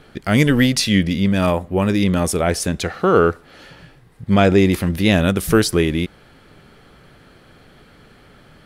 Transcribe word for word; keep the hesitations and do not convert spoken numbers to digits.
I'm going to read to you the email, one of the emails that I sent to her, my lady from Vienna, the first lady.